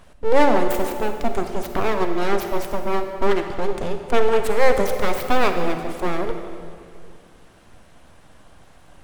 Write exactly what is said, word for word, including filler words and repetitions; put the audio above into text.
No one suspected that his bow and nose was the well ornamented from which all this prosperity ever flowed.